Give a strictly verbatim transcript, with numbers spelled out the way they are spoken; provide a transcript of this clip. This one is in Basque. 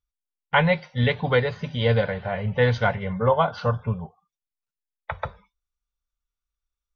Anek leku bereziki eder eta interesgarrien bloga sortu du.